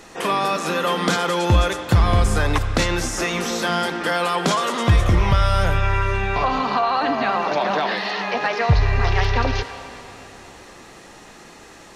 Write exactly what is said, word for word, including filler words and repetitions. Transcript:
Closet, don't matter what it costs, anything to see you shine, girl, I wanna make you mine. Oh, no, Come on, no. Tell me. If I don't, I come